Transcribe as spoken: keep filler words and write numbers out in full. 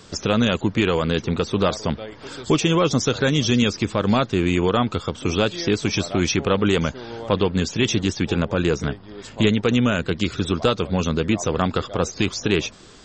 страны, оккупированной этим государством. Очень важно сохранить Женевский формат и в его рамках обсуждать все существующие проблемы. Подобные встречи действительно полезны. Я не понимаю, каких результатов можно добиться в рамках простых встреч.